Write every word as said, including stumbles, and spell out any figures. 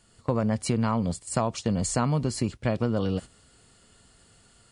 Njihova nacionalnost saopšteno je samo da su ih pregledali